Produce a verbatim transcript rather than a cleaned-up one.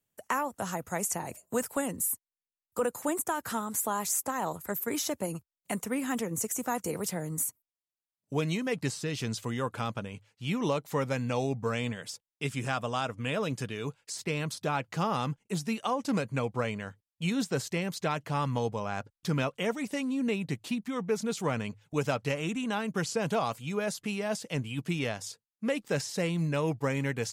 without the high price tag with Quince. Go to quince.com slash style for free shipping and three sixty-five day returns. When you make decisions for your company, you look for the no-brainers. If you have a lot of mailing to do, Stamps dot com is the ultimate no-brainer. Use the Stamps dot com mobile app to mail everything you need to keep your business running with up to eighty-nine percent off U S P S and U P S. Make the same no-brainer decision